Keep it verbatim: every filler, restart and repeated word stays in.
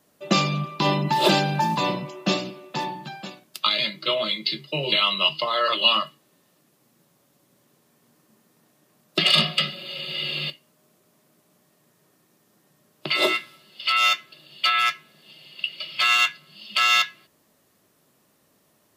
I am going to pull down the fire alarm.